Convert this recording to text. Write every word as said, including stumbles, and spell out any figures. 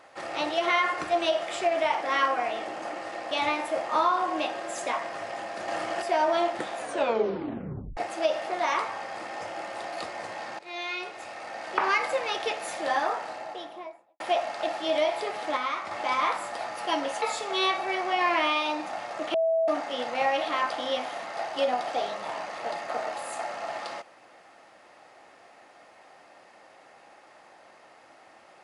And you have to make sure that flour get into all mixed up. So when so let's wait for that. And you want to make it slow because if it if you do it too flat fast, it's gonna be splashing everywhere and the parents won't be very happy if you don't clean it, of course.